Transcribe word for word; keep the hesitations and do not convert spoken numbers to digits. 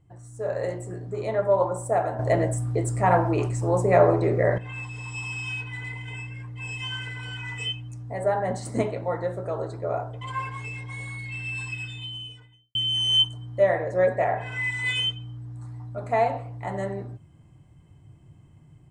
So it's the interval of a seventh, and it's it's kind of weak. So we'll see how we do here. As I mentioned, they get more difficult as you go up. There it is, right there. Okay, and then